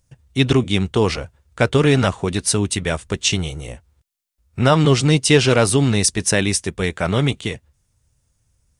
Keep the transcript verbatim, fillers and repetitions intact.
и другим тоже, которые находятся у тебя в подчинении. Нам нужны те же разумные специалисты по экономике,